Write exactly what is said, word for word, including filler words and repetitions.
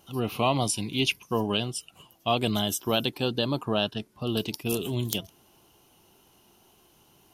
Reformers in each province organized radical democratic political unions.